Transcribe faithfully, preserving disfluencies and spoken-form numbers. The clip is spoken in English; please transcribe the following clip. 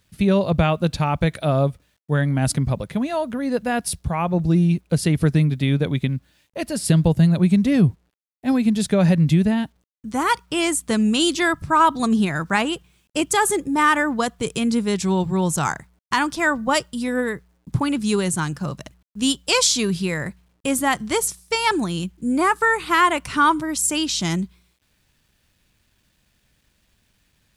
feel about the topic of wearing a mask in public? Can we all agree that that's probably a safer thing to do, that we can, it's a simple thing that we can do, and we can just go ahead and do that? That is the major problem here, right? It doesn't matter what the individual rules are. I don't care what your point of view is on COVID. The issue here is that this family never had a conversation.